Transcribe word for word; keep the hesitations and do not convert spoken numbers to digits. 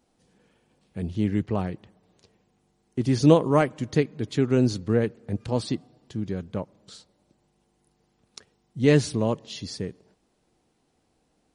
And he replied, "It is not right to take the children's bread and toss it to their dogs." "Yes, Lord," she said.